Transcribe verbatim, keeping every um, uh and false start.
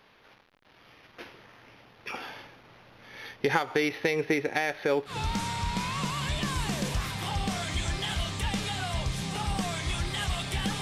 You have these things, these air filters.